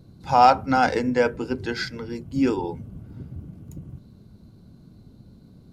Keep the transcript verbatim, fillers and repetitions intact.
Partner in der britischen Regierung.